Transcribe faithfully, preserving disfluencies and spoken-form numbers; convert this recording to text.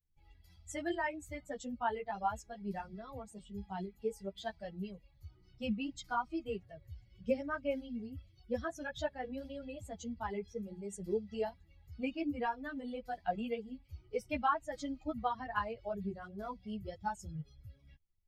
Civil line स्थित सचिन पायलट आवास पर वीरांगना और सचिन पायलट के सुरक्षा कर्मियों के बीच काफी देर तक गहमा गहमी हुई। यहाँ सुरक्षा कर्मियों ने उन्हें सचिन पायलट से मिलने से रोक दिया, लेकिन वीरांगना मिलने पर अड़ी रही। इसके बाद सचिन खुद बाहर आए और वीरांगनाओं की व्यथा सुनी।